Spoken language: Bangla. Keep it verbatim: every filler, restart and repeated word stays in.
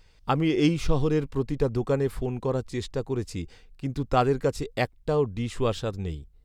আমি এই শহরের প্রতিটা দোকানে ফোন করার চেষ্টা করেছি কিন্তু তাদের কাছে একটাও ডিশওয়াশার নেই।